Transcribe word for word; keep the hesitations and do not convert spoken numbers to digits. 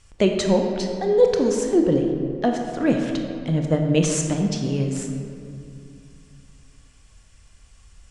They talked a little soberly of thrift and of their misspent years.